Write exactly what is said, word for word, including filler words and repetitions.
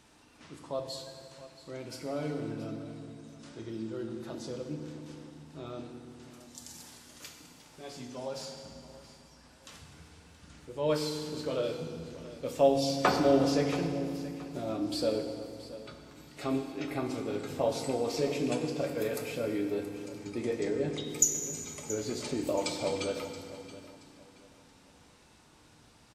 with clubs around Australia, and um, they're getting very good cuts out of them. Um, Massive vice. The vice has got a, a false smaller section, um, so come, it comes with a false smaller section. I'll just take that out to show you the bigger area. There's just two bolts hold that.